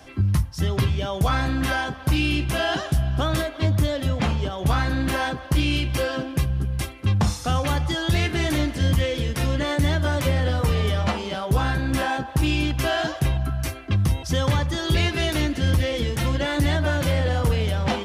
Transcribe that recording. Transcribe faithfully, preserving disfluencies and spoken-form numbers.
So we are one black people. Come let me tell you, we are one black people. Cause what you're living in today, you could never get away. And we are one black people. So what you're living in today, you could never get away.